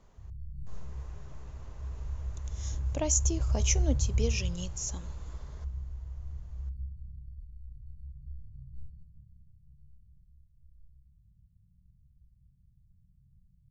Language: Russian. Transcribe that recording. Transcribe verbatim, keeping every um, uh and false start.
прости хочу на тебе жениться